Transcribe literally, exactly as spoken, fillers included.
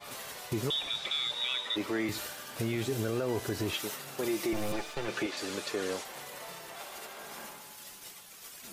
degrees and use it in the lower position when you're dealing with thinner pieces of material.